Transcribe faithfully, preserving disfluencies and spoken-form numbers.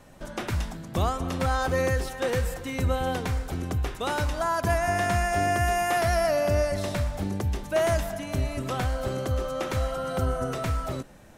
Bangladesh festival, Bangladesh festival.